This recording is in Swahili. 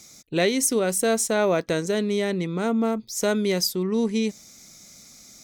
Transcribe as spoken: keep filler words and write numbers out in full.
Rais wa sasa wa Tanzania ni Mama Samia Suluhu